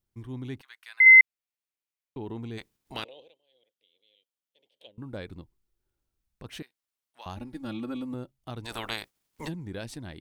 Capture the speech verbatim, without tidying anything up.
റൂമിലേക്ക് വെക്കാൻ ഷോറൂമിലെ മനോഹരമായ ഒരു ടിവിയിൽ എനിക്ക് കണ്ണുണ്ടായിരുന്നു. പക്ഷേ വാറന്റി നല്ലതല്ലെന്ന് അറിഞ്ഞതോടെ ഞാൻ നിരാശനായി.